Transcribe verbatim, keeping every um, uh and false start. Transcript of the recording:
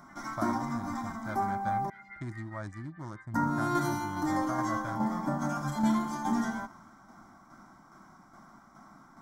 Fala, né? seven F M, K Z Y Z, will attend the five F M.